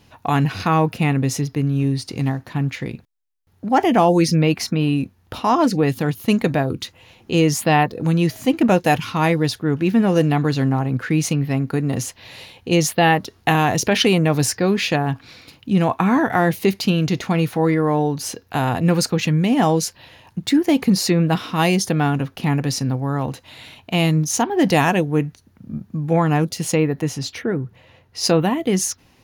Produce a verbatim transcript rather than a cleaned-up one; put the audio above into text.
on how cannabis has been used in our country. What it always makes me pause with or think about is that when you think about that high-risk group, even though the numbers are not increasing, thank goodness, is that, uh, especially in Nova Scotia, you know, are our fifteen to twenty-four-year-olds, uh, Nova Scotian males, do they consume the highest amount of cannabis in the world? And some of the data would borne out to say that this is true. So that is